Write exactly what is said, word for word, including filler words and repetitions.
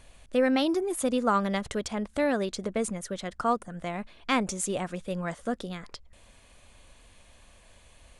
They remained in the city long enough to attend thoroughly to the business which had called them there, and to see everything worth looking at.